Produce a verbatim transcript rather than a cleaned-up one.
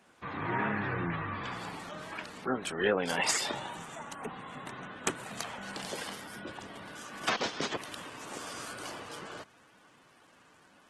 Room's really nice.